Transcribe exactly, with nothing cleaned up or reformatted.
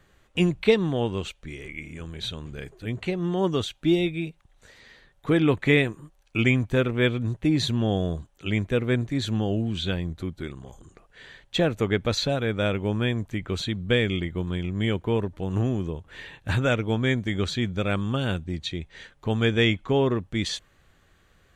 In che modo spieghi, io mi sono detto, in che modo spieghi quello che l'interventismo, l'interventismo usa in tutto il mondo? Certo che passare da argomenti così belli come il mio corpo nudo ad argomenti così drammatici come dei corpi